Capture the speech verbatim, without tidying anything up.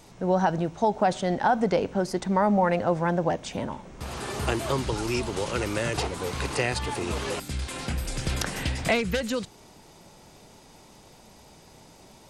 We will have a new poll question of the day posted tomorrow morning over on the web channel. An unbelievable, unimaginable catastrophe. A vigil